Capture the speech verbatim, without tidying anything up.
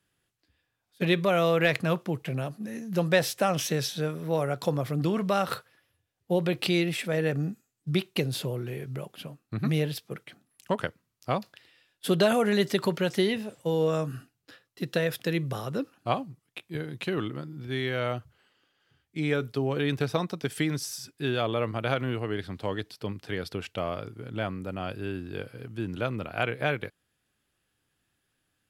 Så det är bara att räkna upp orterna. De bästa anses vara komma från Durbach, Oberkirch, vad är det? Bickensol är bra också. Mm-hmm. Meeresburg. Okej, okay. Ja. Så där har du lite kooperativ och titta efter i Baden. Ja, k- kul. Men det är då är det intressant att det finns i alla de här, det här nu har vi liksom tagit de tre största länderna i vinländerna. Är, är det?